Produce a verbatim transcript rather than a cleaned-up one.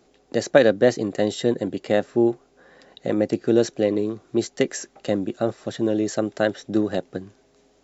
despite the best intentions and be careful and meticulous planning mistakes can be unfortunately sometimes do happen